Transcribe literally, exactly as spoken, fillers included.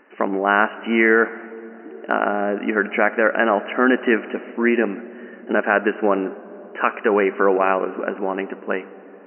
from last year. Uh, you heard a track there, An Alternative to Freedom, and I've had this one tucked away for a while as, as wanting to play.